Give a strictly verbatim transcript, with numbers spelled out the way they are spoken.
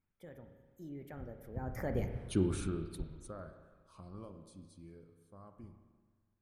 这种抑郁症的主要特点就是总在寒冷季节发病。